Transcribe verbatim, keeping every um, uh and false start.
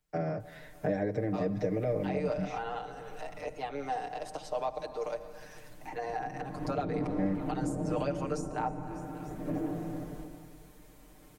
آه، اي حاجه تانية بتحب تعملها ولا ايوه مفيش؟ انا يا عم افتح صوابعك وقد ورايا. احنا انا كنت بلعب ايه مم. وانا صغير خالص، لعبت